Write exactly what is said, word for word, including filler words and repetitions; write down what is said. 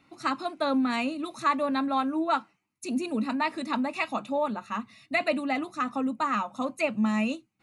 ลูกค้าเพิ่มเติมไหม ลูกค้าโดนน้ำร้อนลวก สิ่งที่หนูทำได้คือทำได้แค่ขอโทษเหรอคะ ได้ไปดูแลลูกค้าเขาหรือเปล่า เขาเจ็บไหม?